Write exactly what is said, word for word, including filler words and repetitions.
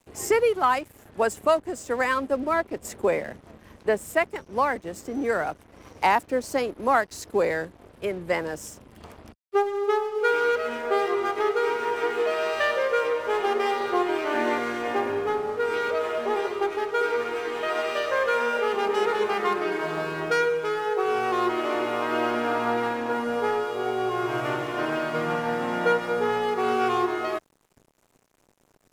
City life was focused around the Market Square, the second largest in Europe after Saint Mark's Square in Venice.